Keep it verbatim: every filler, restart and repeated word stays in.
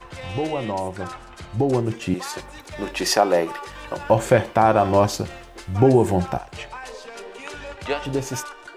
Boa nova, boa notícia, notícia alegre. Então, ofertar a nossa boa vontade. Diante desses